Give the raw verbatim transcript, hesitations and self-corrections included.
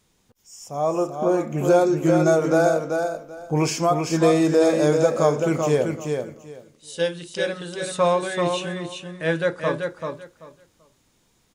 Sağlıklı, güzel günlerde buluşmak, buluşmak dileğiyle evde kal evde Türkiye. Kal, Türkiye. Sevdiklerimizin sağlığı için, için evde kal. Evde kal.